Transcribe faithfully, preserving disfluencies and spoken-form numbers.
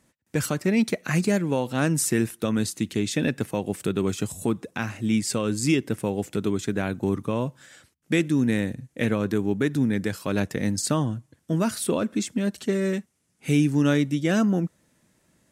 به خاطر اینکه اگر واقعا سلف دامستیکیشن اتفاق افتاده باشه، خود اهلی سازی اتفاق افتاده باشه در گرگا بدون اراده و بدون دخالت انسان، اون وقت سوال پیش میاد که حیوانات دیگه هم ممکن